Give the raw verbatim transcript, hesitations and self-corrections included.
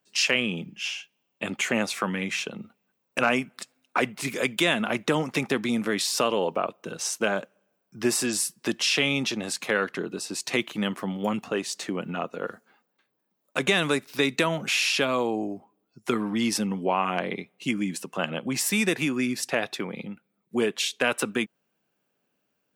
change and transformation. And I, I, again, I don't think they're being very subtle about this, that this is the change in his character. This is taking him from one place to another. Again, like they don't show the reason why he leaves the planet. We see that he leaves Tatooine, which that's a big